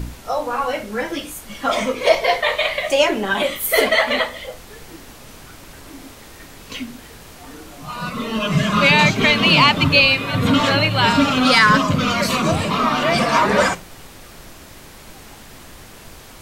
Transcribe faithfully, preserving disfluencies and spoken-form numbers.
Oh wow, it really spilled. Damn nuts. We are currently at the game. It's really loud. Yeah.